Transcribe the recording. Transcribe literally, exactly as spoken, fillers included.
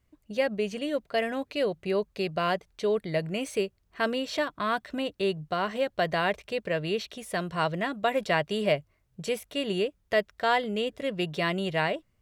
या बिजली उपकरणों के उपयोग के बाद चोट लगने से हमेशा आँख में एक बाह्य पदार्थ के प्रवेश की संभावना बढ़ जाती है, जिसके लिए तत्काल नेत्र विज्ञानी राय